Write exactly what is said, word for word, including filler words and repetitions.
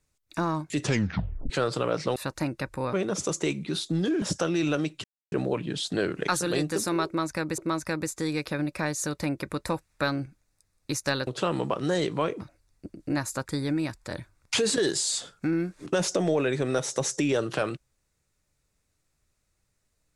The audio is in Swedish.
Ja. Vi tänker sekvenserna väldigt långt. För att tänka på... Vad är nästa steg just nu? Nästa lilla mikromål just nu. Liksom. Alltså lite inte... som att man ska, man ska bestiga Kebnekaise och tänka på toppen istället. Och fram och bara, nej, vad är... Nästa tio meter. Precis. Mm. Nästa mål är liksom nästa sten fem.